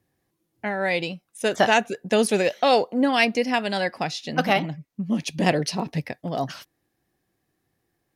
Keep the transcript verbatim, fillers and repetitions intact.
Alrighty. So, so that's, those were the, oh, no, I did have another question. Okay. On a much better topic. Well,